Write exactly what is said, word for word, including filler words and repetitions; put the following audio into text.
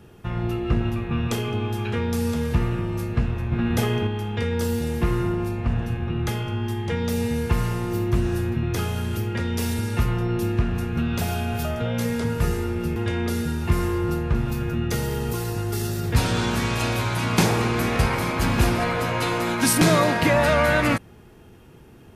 There's no guarantee.